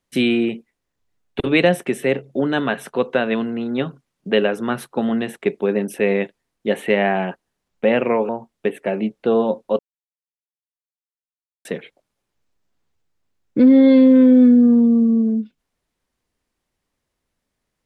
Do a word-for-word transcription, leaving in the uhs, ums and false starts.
Si tuvieras que ser una mascota de un niño, de las más comunes que pueden ser, ya sea perro, pescadito o ser. Mm,